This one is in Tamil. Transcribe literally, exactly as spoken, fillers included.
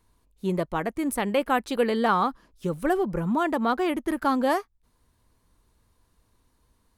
இந்த படத்தின் சண்டை காட்சிகள் எல்லாம் எவ்வளவு பிரம்மாண்டமாக எடுத்திருக்காங்க!